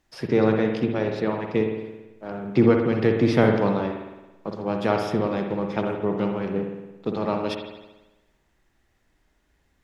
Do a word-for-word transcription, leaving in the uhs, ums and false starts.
City এলাকায় কি হয় যে অনেকে ডিপার্টমেন্টের টি শার্ট বানায় অথবা জার্সি বানায় কোনো খেলার প্রোগ্রাম হইলে। তো ধরো আমরা